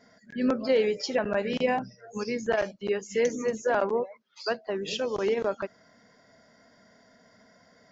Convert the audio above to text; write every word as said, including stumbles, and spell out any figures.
y'umubyeyi bikira mariya muri za diyosezi zabo, batabishoboye bakajya